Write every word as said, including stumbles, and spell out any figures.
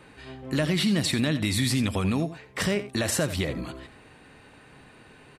La Régie nationale des usines Renault crée la SAVIEM,